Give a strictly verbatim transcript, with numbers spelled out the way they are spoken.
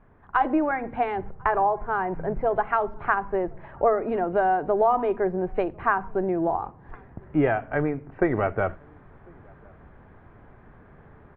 I'd be wearing pants at all times until the House passes, or you know, the, the lawmakers in the state pass the new law. Yeah, I mean, think about that.